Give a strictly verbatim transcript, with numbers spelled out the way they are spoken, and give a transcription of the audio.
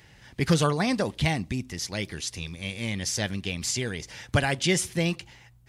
because Orlando can beat this Lakers team in, in a seven-game series. But I just think